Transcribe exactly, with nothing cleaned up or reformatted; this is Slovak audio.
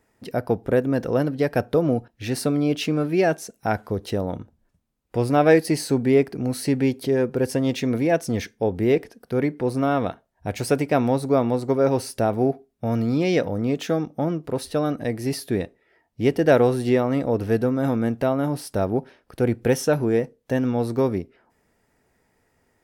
ako predmet len vďaka tomu, že som niečím viac ako telom. Poznávajúci subjekt musí byť predsa niečím viac než objekt, ktorý poznáva. A čo sa týka mozgu a mozgového stavu, on nie je o niečom, on proste len existuje. Je teda rozdielny od vedomého mentálneho stavu, ktorý presahuje ten mozgový.